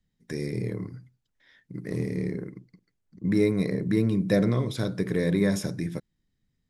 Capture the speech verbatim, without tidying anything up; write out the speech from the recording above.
te, eh, bien, eh, bien interno, o sea, te crearía satisfacción